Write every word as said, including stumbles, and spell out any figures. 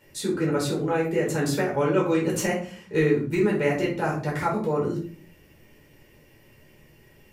syv generationer, ikke? Det er altså en svær rolle at gå ind og tage. Øh, vil man være den, der, der kapper båndet?